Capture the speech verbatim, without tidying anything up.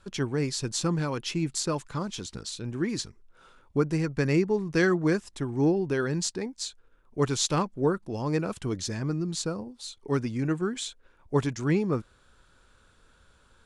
such a race had somehow achieved self-consciousness and reason, would they have been able therewith to rule their instincts, or to stop work long enough to examine themselves, or the universe, or to dream of